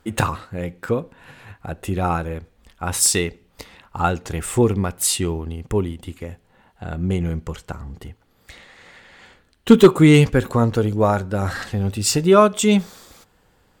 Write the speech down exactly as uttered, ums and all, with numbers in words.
ecco, attirare a sé altre formazioni politiche eh, meno importanti. Tutto qui per quanto riguarda le notizie di oggi.